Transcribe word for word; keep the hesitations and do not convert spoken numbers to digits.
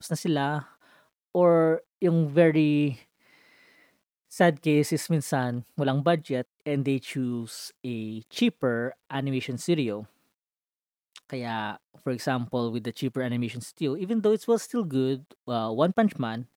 na sila, or yung very sad case is minsan walang budget and they choose a cheaper animation studio. Kaya, for example, with the cheaper animation studio, even though it was still good, uh, One Punch Man,